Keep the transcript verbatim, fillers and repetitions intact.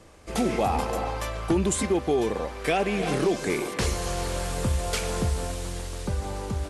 Cuba, conducido por Cari Roque.